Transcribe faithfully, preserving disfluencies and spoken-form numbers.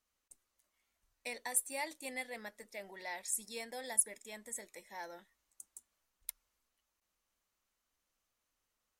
El hastial tiene remate triangular, siguiendo las vertientes del tejado.